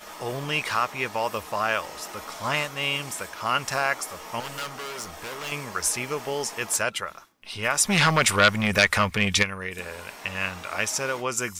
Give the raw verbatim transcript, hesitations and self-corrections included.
only copy of all the files, the client names, the contacts, the phone numbers, billing, receivables, et cetera. He asked me how much revenue that company generated, and I said it was exactly